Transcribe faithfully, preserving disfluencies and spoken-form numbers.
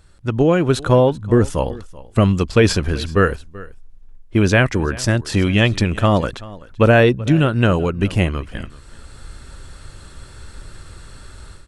The boy was called Berthold, from the place of his birth. He was afterward sent to Yankton College, but I do not know what became of him.